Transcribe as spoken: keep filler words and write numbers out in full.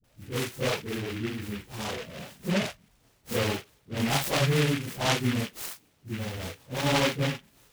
they felt they were losing power on. Yeah. So when I start hearing these arguments, you know, like, oh, don't,